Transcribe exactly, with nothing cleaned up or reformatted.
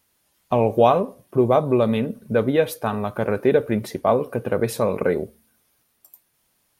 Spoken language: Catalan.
El gual probablement devia estar en la carretera principal que travessa el riu.